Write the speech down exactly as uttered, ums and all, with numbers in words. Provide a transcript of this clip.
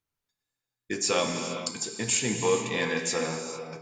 It's um it's an interesting book, and it's a